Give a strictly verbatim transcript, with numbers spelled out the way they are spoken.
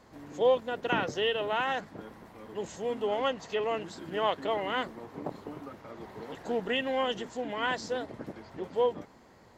Fogo na traseira lá, no fundo do ônibus, aquele ônibus minhocão lá, e cobrindo um ônibus de fumaça, e o povo